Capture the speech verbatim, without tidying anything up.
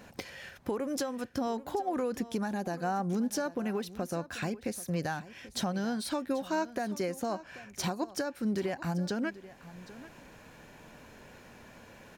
보름 전부터 콩으로 듣기만 하다가 문자 보내고 싶어서 가입했습니다. 저는 석유 화학단지에서 작업자분들의 안전을